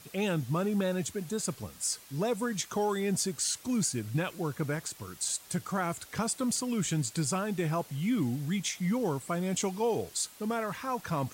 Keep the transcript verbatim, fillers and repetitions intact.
and money management disciplines. Leverage Corient's exclusive network of experts to craft custom solutions designed to help you reach your financial goals, no matter how complex